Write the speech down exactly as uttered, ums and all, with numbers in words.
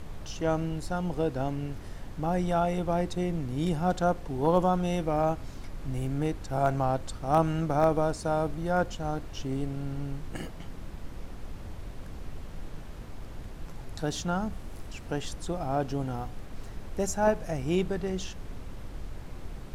Shyam samhridam mayaivaite nihata purvameva nimittan matram bhavasavyachachin. Krishna spricht zu Arjuna: Deshalb erhebe dich